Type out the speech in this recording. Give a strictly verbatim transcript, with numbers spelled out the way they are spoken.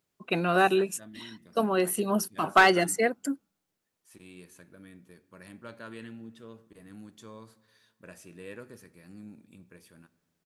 Que no darles, Exactamente, o como sea, decimos, me papaya, asustan. ¿cierto? Sí, exactamente. Por ejemplo, acá vienen muchos, vienen muchos brasileros que se quedan im- impresionados